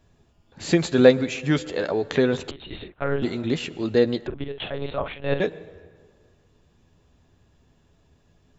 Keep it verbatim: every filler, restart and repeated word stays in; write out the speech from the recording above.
Since the language used at our clearance kit is currently English, will there need to be a Chinese option added?